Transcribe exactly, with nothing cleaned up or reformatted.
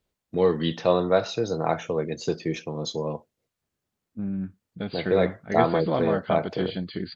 more retail investors and actual like institutional as well. Mm, that's And I feel true. like I that guess there's a might lot play a more factor. competition too